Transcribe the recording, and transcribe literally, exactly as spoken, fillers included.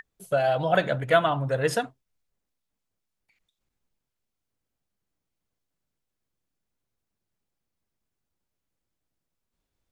فمعرج قبل كده مع مدرسة.